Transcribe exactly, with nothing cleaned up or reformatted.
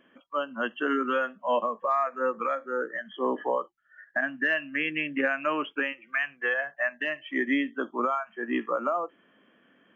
husband, her children, or her father, brother, and so forth. And then, meaning there are no strange men there, and then she reads the Quran Sharif aloud.